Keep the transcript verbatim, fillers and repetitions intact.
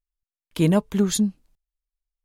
Genopblussen